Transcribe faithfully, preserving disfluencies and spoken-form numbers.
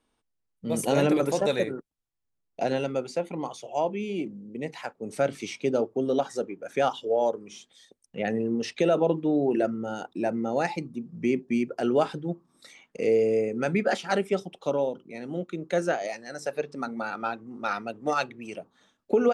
مم. بس طب انا انت لما بتفضل ايه؟ بسافر انا لما بسافر مع صحابي بنضحك ونفرفش كده، وكل لحظة بيبقى فيها حوار. مش يعني المشكلة برضو لما لما واحد بي- بيبقى لوحده، آه، ما بيبقاش عارف ياخد قرار. يعني ممكن كذا، يعني انا سافرت مع مع مع مع مجموعة كبيرة، كل